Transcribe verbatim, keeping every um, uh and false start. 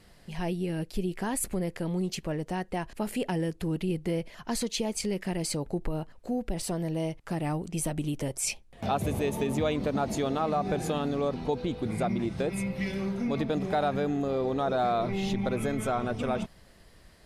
Mihai Chirica spune că municipalitatea va fi alături de asociațiile care se ocupă cu persoanele care au dizabilități. Astăzi este Ziua Internațională a Persoanelor Copii cu Dizabilități, motiv pentru care avem onoarea și prezența în același